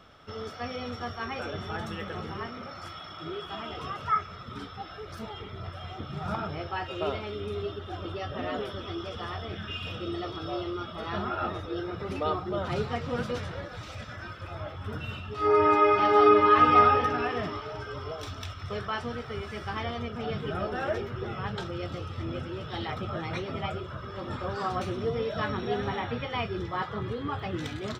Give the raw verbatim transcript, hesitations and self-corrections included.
बात ये रहेगी कि तो भैया खराब है, तो संजय कहा रहे कि मतलब हमें अम्मा खराब है, ये मैं तो अपने भाई का छोड़ दो। कोई बात हो रही तो जैसे कहा जाएगा नहीं भैया की बाद में भैया संजय भैया का लाठी चलाए भैया चला दी तो आवाज़ हुई तो ये कहा हम भी लाठी चलाए दी, बात तो हम भी कहीं नहीं